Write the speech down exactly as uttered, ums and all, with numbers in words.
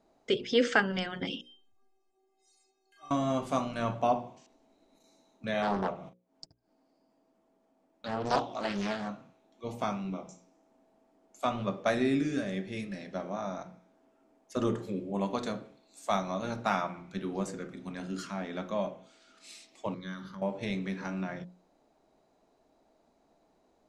ติพี่ฟังแนวไหนเออฟังแนวป๊อปแนวแบบแนวร็อกอะไรเงี้ยครับก็ฟังแบบฟังแบบไปเรื่อยๆเพลงไหนแบบว่าสะดุดหูเราก็จะฟังแล้วก็จะตามไปดูว่าศิลปินคนนี้คือใครแล้วก็ผลงานเขาว่าเพลงไปทางไหน